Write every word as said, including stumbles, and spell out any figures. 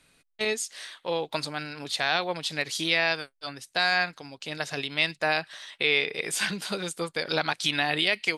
o consumen mucha agua, mucha energía, de dónde están, como quién las alimenta, eh, son todos estos, te- la maquinaria que